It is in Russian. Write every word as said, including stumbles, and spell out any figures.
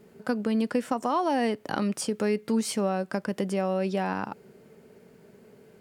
как бы не кайфовала, там, типа, и тусила, как это делала я.